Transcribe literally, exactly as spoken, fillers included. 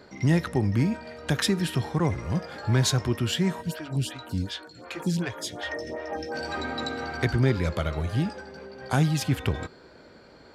Μια εκπομπή ταξίδι στο χρόνο μέσα από τους ήχους της μουσικής και της λέξης. Επιμέλεια παραγωγή Άγης Γυφτό.